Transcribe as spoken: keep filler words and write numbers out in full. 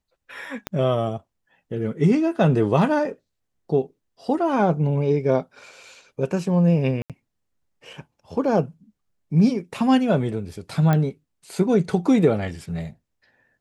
ああ。いや、でも映画館で笑い、こう、ホラーの映画、私もね、ホラー、見、たまには見るんですよ。たまに。すごい得意ではないですね。